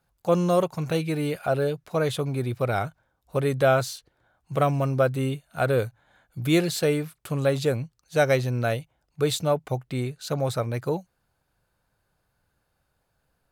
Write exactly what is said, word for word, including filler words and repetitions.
कन्नड़ खन्थाइगिरि आरो फरायसंगिरिफोरा हरिदास, ब्राह्मणबादी आरो वीरशैव थुनलाइजों जागायजेन्नाय वैष्णव भक्ति सोमावसारनायखौ